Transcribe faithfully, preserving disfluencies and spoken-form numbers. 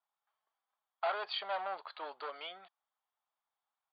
Arăți și mai mult că tu îl domini